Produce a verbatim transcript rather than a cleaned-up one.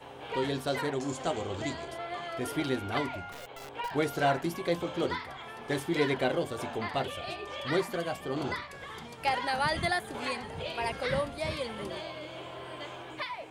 Soy el salsero Gustavo Rodríguez. Desfiles náuticos, muestra artística y folclórica, desfile de carrozas y comparsas, muestra gastronómica. Carnaval de la Subienta para Colombia y el mundo.